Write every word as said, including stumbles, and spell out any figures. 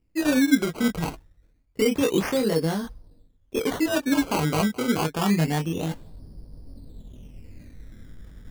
دکھی تھا. پھر جو اسے لگا کہ اس نے اپنے خاندان کو ناکام بنا دیا.